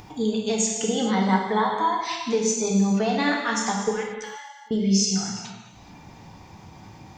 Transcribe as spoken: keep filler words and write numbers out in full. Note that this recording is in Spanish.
y Esgrima La Plata desde novena hasta cuarta división.